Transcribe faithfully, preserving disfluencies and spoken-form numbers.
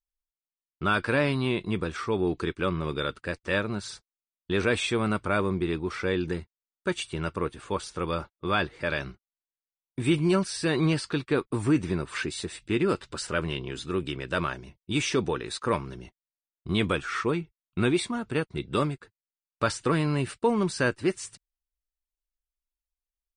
На окраине небольшого укрепленного городка Тернес, лежащего на правом берегу Шельды, почти напротив острова Вальхерен, виднелся несколько выдвинувшийся вперед по сравнению с другими домами, еще более скромными, небольшой, но весьма опрятный домик, построенный в полном соответствии